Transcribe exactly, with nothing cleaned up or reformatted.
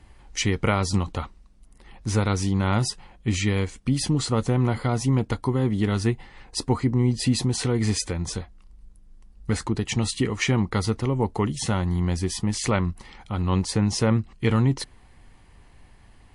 Vše je prázdnota. Zarazí nás, že v Písmu svatém nacházíme takové výrazy zpochybňující smysl existence. Ve skutečnosti ovšem kazatelovo kolísání mezi smyslem a nonsensem ironicky